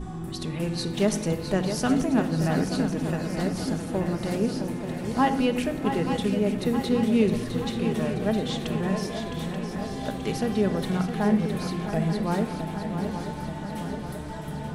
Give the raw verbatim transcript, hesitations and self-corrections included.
Mister Hale suggested that something of the merits of the feathers of former days might be attributed to the activity of youth which gave a relish to rest. But this idea was not kindly received by his wife.